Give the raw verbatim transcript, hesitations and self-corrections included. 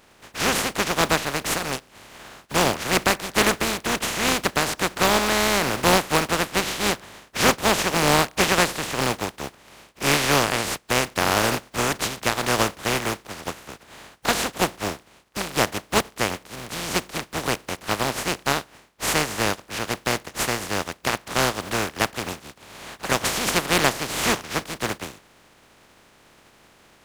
Je sais que je rabâche avec ça, mais bon, je vais pas quitter le pays tout de suite, parce que quand même, bon, faut un peu réfléchir. Je prends sur moi et je reste sur nos coteaux. Et je respecte à un petit quart d'heure près le couvre-feu. À ce propos, il y a des potins qui disent qu'il pourrait être avancé à seize heures. Je répète, seize heures, quatre heures de l'après-midi. Alors si c'est vrai, là c'est sûr, je quitte le pays.